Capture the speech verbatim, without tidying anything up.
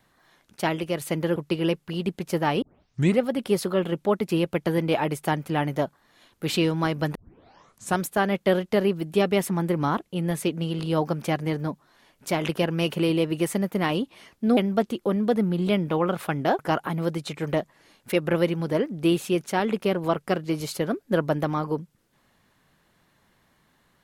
Child care centre കുട്ടികളെ പീഡിപ്പിച്ചതായി നിരവധി കേസുകൾ റിപ്പോർട്ട് ചെയ്യപ്പെട്ടതിന്റെ അടിസ്ഥാനത്തിലാണിത്. വിഷയവുമായി ബന്ധപ്പെട്ട് സംസ്ഥാന ടെറിട്ടറി വിദ്യാഭ്യാസ മന്ത്രിമാർ ഇന്ന് സിഡ്നിയിൽ യോഗം ചേർന്നിരുന്നു. ചൈൽഡ് കെയർ മേഖലയിലെ വികസനത്തിനായി എൺപത്തി ഒൻപത് മില്യൺ ഡോളർ ഫണ്ട് സർക്കാർ അനുവദിച്ചിട്ടുണ്ട്. ഫെബ്രുവരി മുതൽ ദേശീയ ചൈൽഡ് കെയർ വർക്കർ രജിസ്റ്ററും നിർബന്ധമാകും.